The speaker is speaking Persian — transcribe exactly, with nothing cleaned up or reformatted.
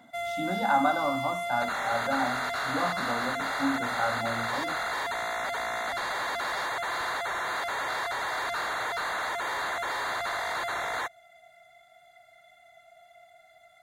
شیوه عمل آنها صرف کردن است یا هدایت پول به سرمایه‌های